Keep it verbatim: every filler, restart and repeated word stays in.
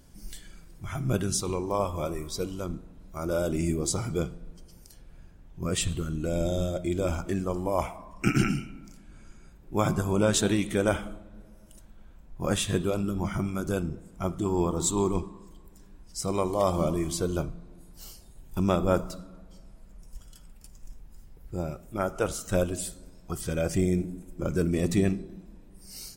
محمد صلى الله عليه وسلم وعلى آله وصحبه، وأشهد أن لا إله إلا الله وحده لا شريك له، وأشهد أن محمدا عبده ورسوله صلى الله عليه وسلم. أما بعد، فمع الدرس الثالث والثلاثين بعد المئتين